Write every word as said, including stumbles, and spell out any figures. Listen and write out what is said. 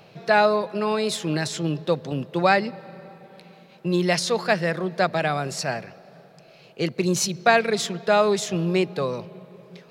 No es un asunto puntual, ni las hojas de ruta para avanzar. El principal resultado es un método,